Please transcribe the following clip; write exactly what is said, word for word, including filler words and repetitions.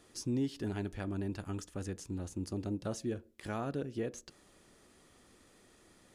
uns nicht in eine permanente Angst versetzen lassen, sondern dass wir gerade jetzt